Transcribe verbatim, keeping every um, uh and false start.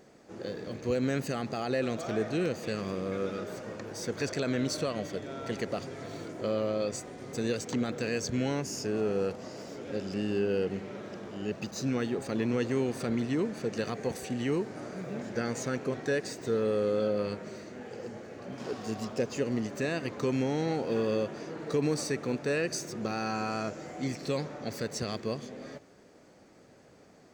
On pourrait même faire un parallèle entre les deux, faire, euh, c'est presque la même histoire en fait, quelque part. Euh, c'est-à-dire ce qui m'intéresse moins, c'est euh, les, euh, les petits noyaux, enfin les noyaux familiaux, en fait, les rapports filiaux dans un contexte euh, de dictature militaire et comment, euh, comment ces contextes, bah, ils tendent en fait ces rapports.